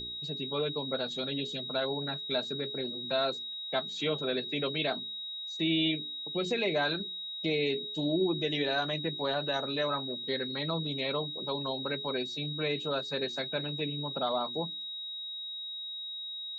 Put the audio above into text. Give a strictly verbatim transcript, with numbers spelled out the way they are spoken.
ese tipo de conversaciones, yo siempre hago unas clases de preguntas capciosas del estilo, mira, si fuese legal que tú deliberadamente puedas darle a una mujer menos dinero que a un hombre por el simple hecho de hacer exactamente el mismo trabajo,